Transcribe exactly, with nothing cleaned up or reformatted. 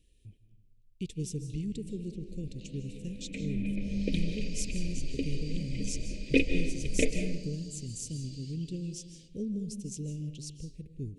It was a beautiful little cottage with a thatched roof and little spires at the gable ends, with pieces of stained glass in some of the windows almost as large as pocket books.